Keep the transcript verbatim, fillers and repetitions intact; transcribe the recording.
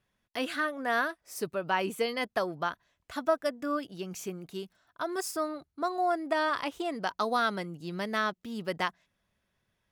ꯑꯩꯍꯥꯛꯅ ꯁꯨꯄꯔꯚꯥꯏꯖꯔꯅ ꯇꯧꯕ ꯊꯕꯛ ꯑꯗꯨ ꯌꯦꯡꯁꯤꯟꯈꯤ ꯑꯃꯁꯨꯡ ꯃꯉꯣꯟꯗ ꯑꯍꯦꯟꯕ ꯑꯋꯥꯃꯟꯒꯤ ꯃꯅꯥ ꯄꯤꯕꯗ